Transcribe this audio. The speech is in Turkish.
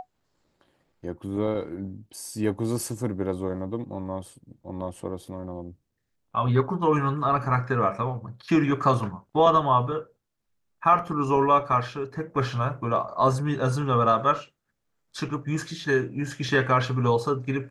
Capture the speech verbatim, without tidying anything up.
Yakuza Yakuza sıfır biraz oynadım. Ondan ondan sonrasını oynamadım. Ama Yakuza oyununun ana karakteri var, tamam mı? Kiryu Kazuma. Bu adam abi her türlü zorluğa karşı tek başına böyle azmi, azimle beraber çıkıp yüz kişi yüz kişiye karşı bile olsa girip